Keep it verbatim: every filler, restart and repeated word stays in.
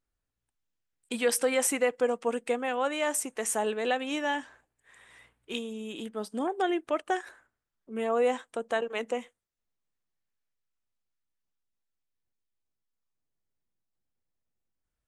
Y yo estoy así de, pero ¿por qué me odias si te salvé la vida? Y, y pues no, no le importa. Me odia totalmente.